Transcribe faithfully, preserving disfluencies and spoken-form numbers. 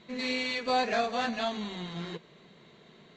गिरिवरवनम्